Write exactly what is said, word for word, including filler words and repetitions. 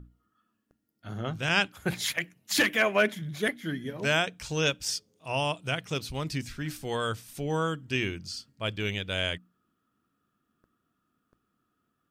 Uh-huh. That check check out my trajectory, yo. That clips all that clips one, two, three, four, four dudes by doing it diagonal.